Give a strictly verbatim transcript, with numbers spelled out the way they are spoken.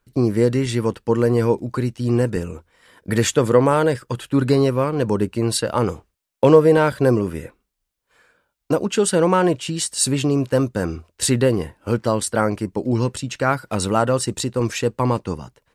vědy život podle něho ukrytý nebyl, kdežto v románech od Turgeněva nebo Dickense ano. O novinách nemluvě. Naučil se romány číst svižným tempem, tři denně, hltal stránky po úhlopříčkách a zvládal si přitom vše pamatovat.